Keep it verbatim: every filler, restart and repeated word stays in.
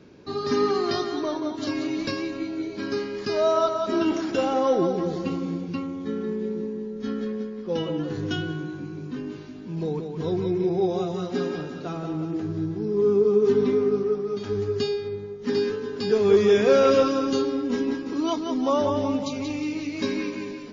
đời em ước mong chỉ